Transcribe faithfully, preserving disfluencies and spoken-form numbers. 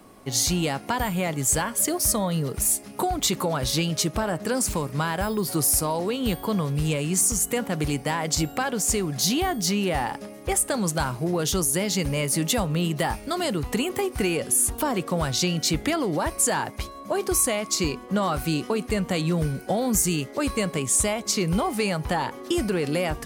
Energia para realizar seus sonhos. Conte com a gente para transformar a luz do sol em economia e sustentabilidade para o seu dia a dia. Estamos na rua José Genésio de Almeida, número trinta e três. Fale com a gente pelo WhatsApp oito sete nove oito um onze oito sete nove zero. Hidroeletro